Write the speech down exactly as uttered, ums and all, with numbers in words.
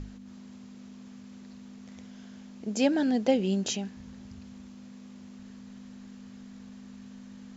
демоны да винчи